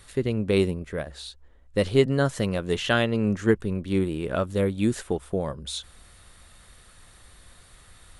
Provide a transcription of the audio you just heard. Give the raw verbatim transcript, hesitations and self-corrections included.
fitting bathing dress that hid nothing of the shining, dripping beauty of their youthful forms.